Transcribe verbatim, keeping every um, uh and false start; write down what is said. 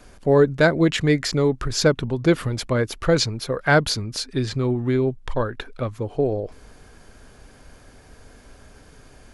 For that which makes no perceptible difference by its presence or absence is no real part of the whole.